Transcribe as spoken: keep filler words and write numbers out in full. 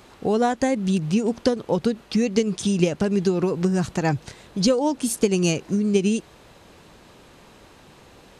Олата бирди уктан отут түрден кийле помидору быгактара. Же ол кистелеңе үннери